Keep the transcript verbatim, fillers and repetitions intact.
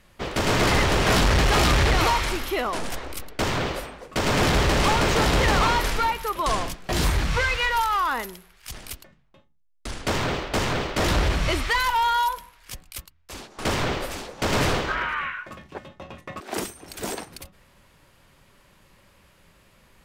Multi-kill! Ultra-kill! Unbreakable! Bring it on! Is that all?